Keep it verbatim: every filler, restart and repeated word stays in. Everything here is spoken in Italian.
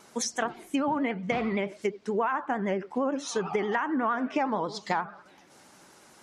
dimostrazione venne effettuata nel corso dell'anno anche a Mosca.